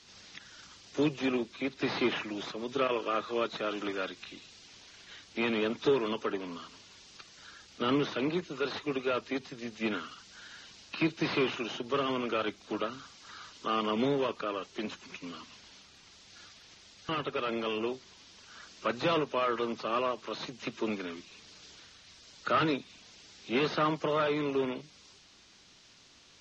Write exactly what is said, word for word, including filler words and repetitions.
పూజ్యులు కీర్తిశేషులు సముద్రాల రాఘవాచార్యులు గారికి నేను ఎంతో రుణపడి ఉన్నాను. నన్ను సంగీత దర్శకుడిగా తీర్చిదిద్దిన కీర్తిశేషుడు సుబ్బరామన్ గారికి కూడా నా నమోవాకాలు అర్పించుకుంటున్నాను. నాటక రంగంలో పద్యాలు పాడడం చాలా ప్రసిద్ధి పొందినవి. కాని ఏ సాంప్రదాయంలోనూ